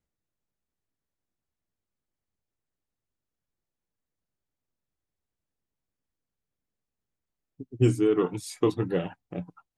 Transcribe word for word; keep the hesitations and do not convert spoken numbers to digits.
E zerou no seu lugar.